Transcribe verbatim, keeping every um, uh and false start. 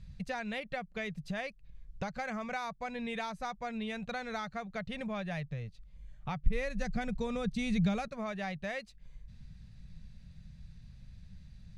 नीचा नहीं टपकैत छैक तखन हमरा अपन निराशा पर नियंत्रण राखब कठिन भऽ जाइत अछि आ फेर जखन कोनो चीज गलत भऽ जाइत अछि